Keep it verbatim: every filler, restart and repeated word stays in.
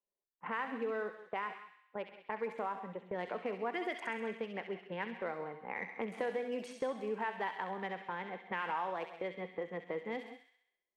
have your staff, like every so often just be like, okay, what is a timely thing that we can throw in there? And so then you still do have that element of fun. It's not all like business, business, business.